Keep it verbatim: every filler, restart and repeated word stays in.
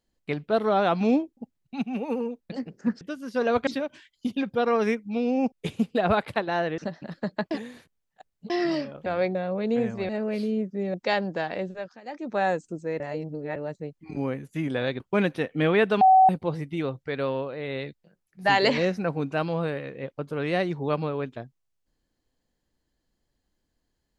que el perro haga mu, mu. Entonces yo la vaca yo y el perro va a decir mu y la vaca ladre. Bueno, no, venga, buenísimo, bueno. buenísimo, me encanta. Es, ojalá que pueda suceder ahí en algo así. Bueno, sí, la verdad que. Bueno, che, me voy a tomar dispositivos, pero eh, Dale. Si querés, nos juntamos eh, otro día y jugamos de vuelta.